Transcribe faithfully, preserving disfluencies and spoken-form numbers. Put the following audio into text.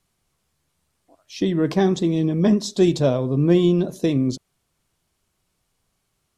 She recounting in immense detail the mean things